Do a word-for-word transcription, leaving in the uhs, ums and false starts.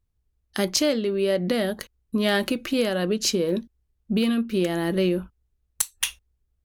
acel i wi adek nyaka ki pyera abicel bino pyera aryo.